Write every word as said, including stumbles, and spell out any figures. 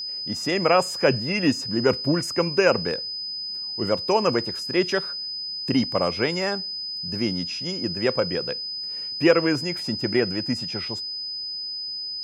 и семь раз сходились в ливерпульском дерби. У Эвертона в этих встречах три поражения, две ничьи и две победы. Первый из них в сентябре две тысячи шестого года.